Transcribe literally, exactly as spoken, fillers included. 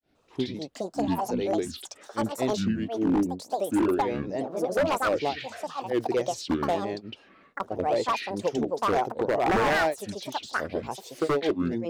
Tweet list and entry experience and slash guest and Operation Talk About Right.